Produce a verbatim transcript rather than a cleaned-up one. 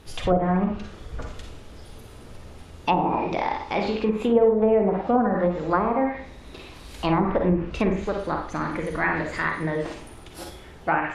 twittering. And uh, as you can see over there in the corner, there's a ladder. And I'm putting Tim's flip-flops on because the ground is hot and those rocks